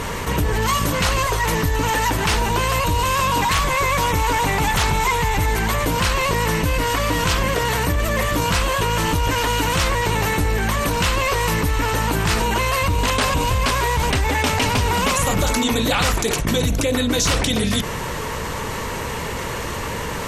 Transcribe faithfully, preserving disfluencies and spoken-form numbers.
صدقني من اللي عرفتك مريض كان المشاكل اللي